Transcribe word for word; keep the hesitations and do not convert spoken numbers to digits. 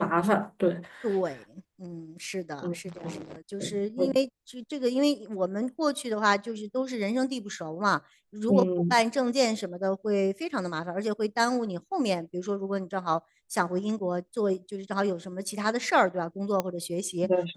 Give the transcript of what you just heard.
麻烦。对，对，嗯，是的，是的，是的，就是因为这这个，因为我们过去的话，就是都是人生地不熟嘛，如果补嗯办证件什么的，会非常的麻烦，而且会耽误你后面，比如说，如果你正好想回英国做，就是正好有什么其他的事儿，对吧？工作或者学习，